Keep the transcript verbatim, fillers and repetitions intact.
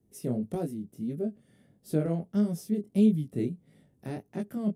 positive seront ensuite invités à accompagner